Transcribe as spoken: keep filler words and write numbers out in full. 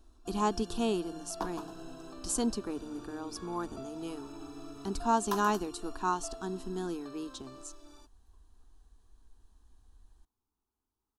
It had decayed in the spring, disintegrating the girls more than they knew, and causing either to accost unfamiliar regions.